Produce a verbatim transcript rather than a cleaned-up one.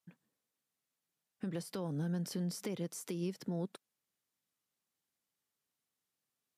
Hun ble stående mens hun stirret stivt mot